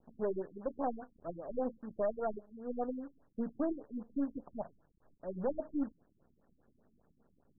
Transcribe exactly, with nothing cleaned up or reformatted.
where the, the top, like the old school top, like, you know what I mean? He put it into the cup. And once he